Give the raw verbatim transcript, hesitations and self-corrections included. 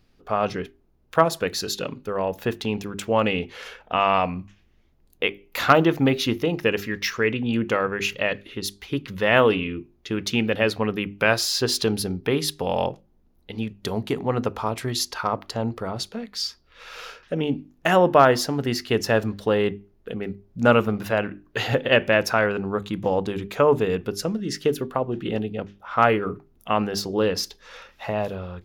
Padres prospect system. They're all fifteen through twenty. Um, it kind of makes you think that if you're trading Yu Darvish at his peak value to a team that has one of the best systems in baseball, and you don't get one of the Padres' top ten prospects? I mean, Alibi, some of these kids haven't played. I mean, none of them have had at-bats higher than rookie ball due to COVID, but some of these kids would probably be ending up higher on this list had uh,